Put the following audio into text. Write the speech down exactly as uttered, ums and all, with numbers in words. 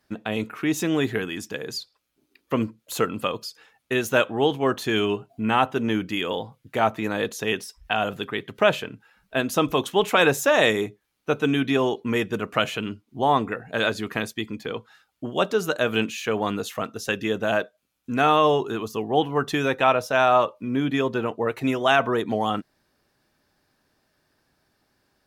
I increasingly hear these days from certain folks is that World War Two, not the New Deal, got the United States out of the Great Depression. And some folks will try to say that the New Deal made the Depression longer, as you were kind of speaking to. What does the evidence show on this front? This idea that, no, it was the World War Two that got us out, New Deal didn't work. Can you elaborate more on